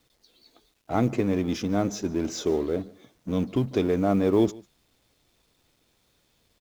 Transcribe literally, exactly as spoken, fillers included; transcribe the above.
Anche nelle vicinanze del Sole, non tutte le nane rosse